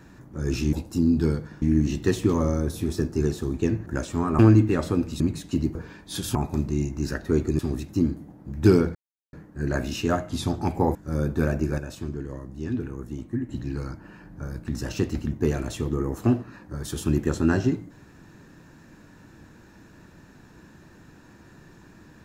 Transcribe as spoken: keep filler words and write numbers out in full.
Euh, j'ai victime de, j'étais sur euh, sur cette terre ce week-end. Alors, les personnes qui sont mixtes, qui se sont rencontrées des, des acteurs économiques qui sont victimes de euh, la vie chère, qui sont encore euh, de la dégradation de leurs biens, de leurs véhicules qu'ils euh, qu'ils achètent et qu'ils payent à la sueur de leur front. Euh, ce sont des personnes âgées.